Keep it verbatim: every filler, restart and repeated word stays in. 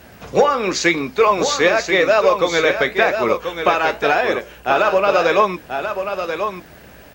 Juan Cintrón Juan se ha Cintrón quedado con el espectáculo con el para espectáculo, traer a la abonada de Londres.